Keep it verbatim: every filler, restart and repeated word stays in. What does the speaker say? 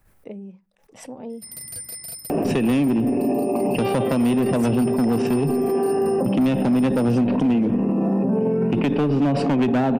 ايه اسمه ايه؟ Você lembre que a sua família estava junto com você e que minha família estava junto comigo. E que todos os nossos convidados